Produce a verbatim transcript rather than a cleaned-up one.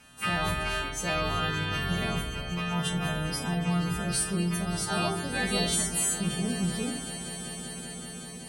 So, um, you know, marshmallows. I have one of the first tweets on the screen. Oh, congratulations. Thank you, thank you.